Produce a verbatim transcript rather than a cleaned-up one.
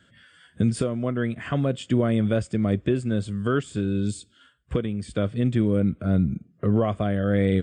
And so I'm wondering, how much do I invest in my business versus putting stuff into an, an, a Roth I R A